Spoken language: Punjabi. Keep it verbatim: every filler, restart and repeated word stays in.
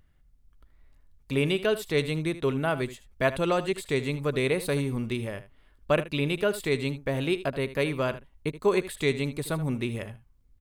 ਕਲੀਨਿਕਲ ਸਟੇਜਿੰਗ ਦੀ ਤੁਲਨਾ ਵਿੱਚ ਪੈਥੋਲੋਜਿਕ ਸਟੇਜਿੰਗ ਵਧੇਰੇ ਸਹੀ ਹੁੰਦੀ ਹੈ, ਪਰ ਕਲੀਨਿਕਲ ਸਟੇਜਿੰਗ ਪਹਿਲੀ ਅਤੇ ਕਈ ਵਾਰ ਇੱਕੋ ਇੱਕ ਸਟੇਜਿੰਗ ਕਿਸਮ ਹੁੰਦੀ ਹੈ।